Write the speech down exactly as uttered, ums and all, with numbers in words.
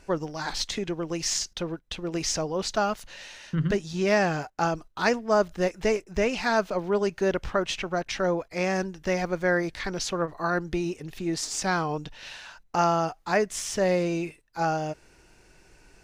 were the last two to release to re to release solo stuff. Mm-hmm. But yeah, um, I love that they they have a really good approach to retro, and they have a very kind of sort of R and B infused sound. Uh, I'd say uh,